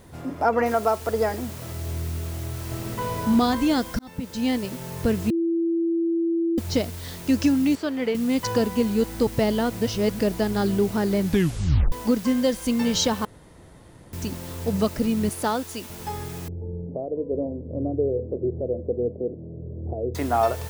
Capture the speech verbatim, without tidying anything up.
ਆਪਣੇ ਨਾਲ ਵਾਪਰ ਜਾਣੀ। ਮਾਂ ਦੀਆਂ ਅੱਖਾਂ ਭਿੱਜੀਆਂ ਨੇ ਪਰ ਹੈ क्योंकि उन्नीस सौ नड़िनवे च करगिल युद्ध तो पहला दहशत गर्दा नाल लोहा लैंदे गुरजिंदर सिंह ने शहादत दी वो वखरी मिसाल सी। बाद विच जदों उन्हां दे ऑफिसर रैंक दे इत्थे आए सी नाल